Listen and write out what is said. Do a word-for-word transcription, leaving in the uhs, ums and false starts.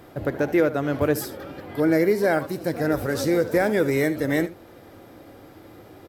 Expectativa también por eso. Con la grilla de artistas que han ofrecido este año, evidentemente